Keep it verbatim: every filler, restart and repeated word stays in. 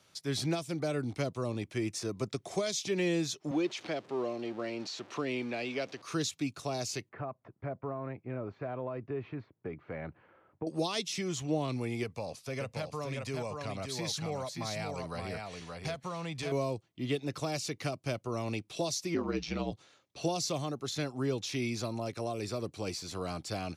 There's nothing better than pepperoni pizza, but the question is, which pepperoni reigns supreme? Now, you got the crispy, classic cupped pepperoni, you know, the satellite dishes. Big fan. But why choose one when you get both? They got a pepperoni got a duo pepperoni coming up. See, this is more up my alley right here. Alley right here. Pepperoni duo, you're getting the classic cup pepperoni, plus the original, plus one hundred percent real cheese, unlike a lot of these other places around town.